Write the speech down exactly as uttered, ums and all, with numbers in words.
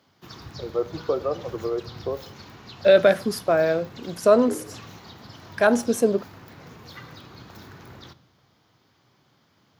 Also bei Fußball dann oder bei welchem Sport? Äh, bei Fußball. Und sonst ganz bisschen